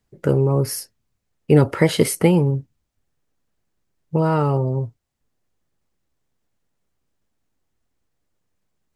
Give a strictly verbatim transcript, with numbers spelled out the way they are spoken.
the most, you know, precious thing. Wow.